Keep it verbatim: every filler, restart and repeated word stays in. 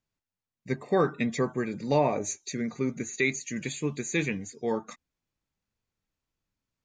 The court interpreted laws to include the state's judicial decisions or